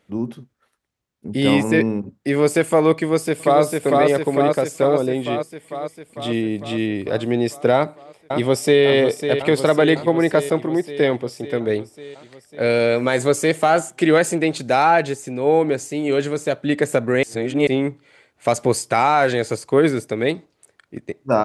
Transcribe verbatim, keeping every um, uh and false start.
adulto. Então... E, cê, e você falou que você faz que você também faz, a comunicação, faz, além faz, de, faz, faz, de, de faz, administrar. Faz, e você, você... É porque eu você, trabalhei com comunicação você, por muito você, tempo, assim, você, também. Você, você, uh, mas você faz, criou essa identidade, esse nome, assim, e hoje você aplica essa brand, assim, faz postagem, essas coisas também? E tem... Dá,